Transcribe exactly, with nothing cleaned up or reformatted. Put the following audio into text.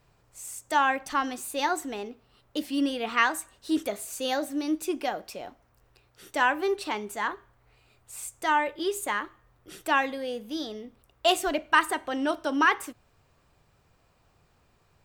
Star Thomas Salesman. If you need a house, he's the salesman to go to. Star Vincenza. Star Isa. Star Louisine. Eso le pasa por no tomarse